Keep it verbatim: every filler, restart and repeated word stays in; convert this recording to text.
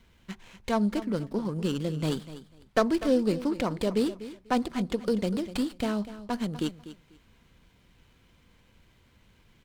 Trong kết luận của hội nghị lần này, Tổng Bí thư Nguyễn Phú Trọng cho biết, Ban chấp hành Trung ương đã nhất trí cao ban hành nghị